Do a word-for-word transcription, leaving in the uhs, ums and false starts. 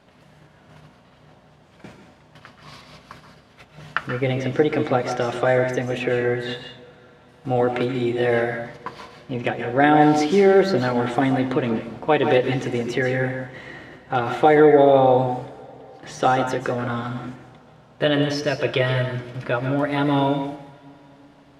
You're getting some pretty complex stuff, fire extinguishers, more P E there. You've got your rounds here, so now we're finally putting quite a bit into the interior. Uh, firewall, sides are going on. Then in this step again, we've got more ammo,